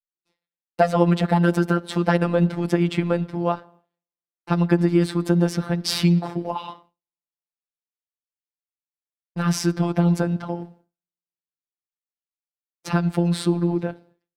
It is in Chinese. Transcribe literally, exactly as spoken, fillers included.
但是我们却看到这这初代的门徒，这一群门徒啊，他们跟着耶稣真的是很辛苦啊，拿石头当枕头，餐风宿露的，